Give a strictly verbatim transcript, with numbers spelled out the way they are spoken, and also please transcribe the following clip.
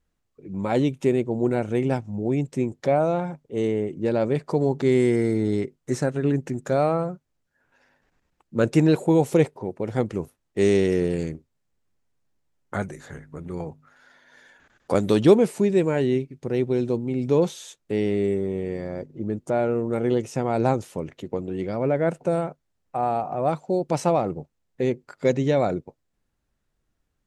Magic tiene como unas reglas muy intrincadas eh, y a la vez como que esa regla intrincada mantiene el juego fresco. Por ejemplo, eh, ah, deja, cuando, cuando yo me fui de Magic, por ahí por el dos mil dos, eh, inventaron una regla que se llama Landfall, que cuando llegaba la carta a- abajo pasaba algo, eh, gatillaba algo.